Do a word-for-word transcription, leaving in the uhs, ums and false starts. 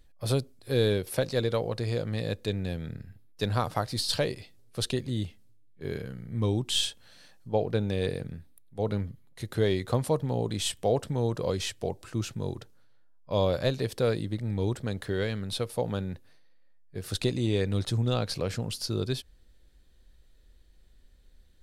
Og så øh, faldt jeg lidt over det her med, at den, øh, den har faktisk tre forskellige øh, modes, hvor den, øh, hvor den kan køre i comfort mode, i sport mode og i sport plus mode. Og alt efter i hvilken mode man kører, jamen, så får man øh, forskellige nul til hundrede accelerationstider. Det